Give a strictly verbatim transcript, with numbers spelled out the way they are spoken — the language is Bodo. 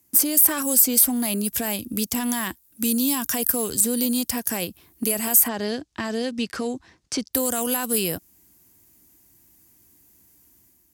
से साहसि संनायनिफ्राय बिथाङा बिनि आखाइखौ जुलिनि थाखाय देरहासारो आरो बिखौ चित्तौड़आव लाबोयो।